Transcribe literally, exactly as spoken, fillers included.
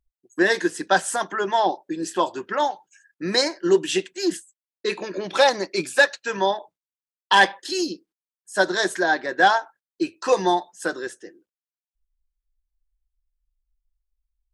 vous verrez que c'est pas simplement une histoire de plan, mais l'objectif est qu'on comprenne exactement à qui s'adresse la Haggadah et comment s'adresse-t-elle.